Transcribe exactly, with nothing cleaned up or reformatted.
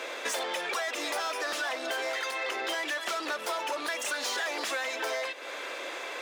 Ready out the light, yeah. Blinded from the fog, what makes us shine bright, yeah.